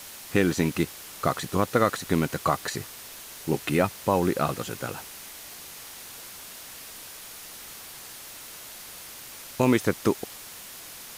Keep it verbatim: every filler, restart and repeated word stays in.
Helsinki, kaksituhattakaksikymmentäkaksi. Lukija Pauli Aaltosetälä. Omistettu